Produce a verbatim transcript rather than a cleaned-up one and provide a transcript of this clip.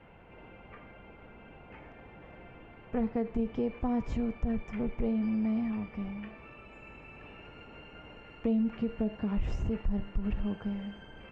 प्रकृति के पांचों तत्व प्रेम में हो गए, प्रेम के प्रकाश से भरपूर हो गए।